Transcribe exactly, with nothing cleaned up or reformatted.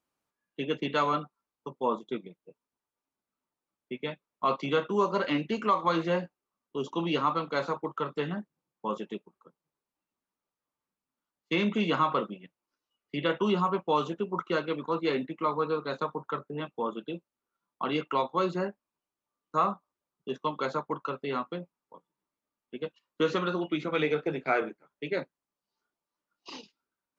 ठीक है, theta one तो पॉजिटिव लिखते हैं, ठीक है। और थीटा टू अगर एंटी क्लॉकवाइज है तो उसको भी यहाँ पे हम कैसा पुट करते हैं, पॉजिटिव पुट करते हैं। सेम चीज यहाँ पर भी है, थीटा टू यहाँ पे पॉजिटिव पुट किया गया बिकॉज ये एंटी क्लॉकवाइज है, कैसा पुट करते हैं, पॉजिटिव। और ये क्लॉकवाइज है था तो इसको हम कैसा पुट करते हैं यहाँ पे, ठीक है। जैसे मैंने तो पीछे में लेकर के दिखाया भी था, ठीक है।